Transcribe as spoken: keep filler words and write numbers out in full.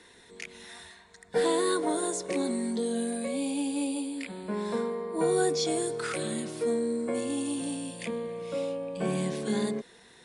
I was wondering, would you cry for me if I